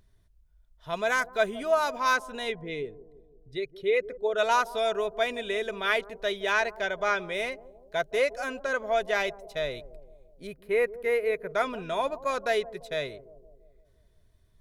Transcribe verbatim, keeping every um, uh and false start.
हमरा कहियो आभास नहि भेल जे खेत कोरलासँ रोपनि लेल माटि तैयार करबामे कतेक अन्तर भऽ जाइत छैक। ई खेतकेँ एकदम नव कऽ दैत छै।